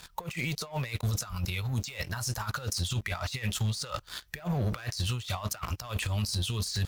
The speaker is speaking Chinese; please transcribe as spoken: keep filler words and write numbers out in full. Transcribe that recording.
过去一周美股涨跌互见，纳斯达克指数表现出色，标普五百指数小涨，道琼指数持